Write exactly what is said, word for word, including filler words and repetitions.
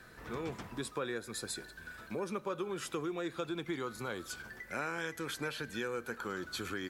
Ну, бесполезно, сосед. Можно подумать, что вы мои ходы наперед знаете. А, это уж наше дело такое, чужие